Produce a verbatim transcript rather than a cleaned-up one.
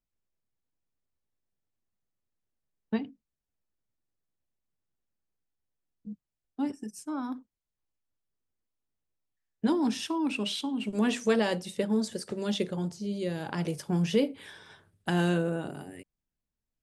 Oui, ouais, c'est ça, hein. Non, on change, on change. Moi, je vois la différence parce que moi, j'ai grandi euh, à l'étranger. Euh,